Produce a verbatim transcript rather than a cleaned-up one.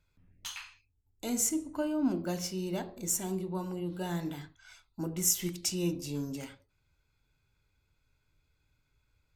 Ensibuko y'omugga Kiyira esangibwa mu Uganda mu disitulikiti y'e Jinja.